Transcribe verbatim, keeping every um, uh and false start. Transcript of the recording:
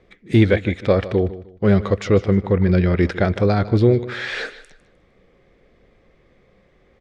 évekig tartó olyan kapcsolat, amikor mi nagyon ritkán találkozunk.